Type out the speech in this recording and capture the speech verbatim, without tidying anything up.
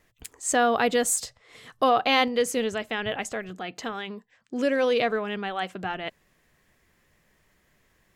So I just, oh, and as soon as I found it, I started like telling literally everyone in my life about it.